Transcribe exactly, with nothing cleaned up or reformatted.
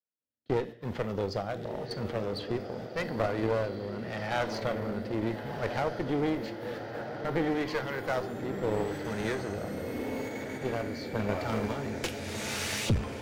get in front of those eyeballs, in front of those people. Think about it. You have an ad starting on the T V. Like, how could you reach? How could you reach one hundred thousand people twenty years ago? You had to spend a ton of money.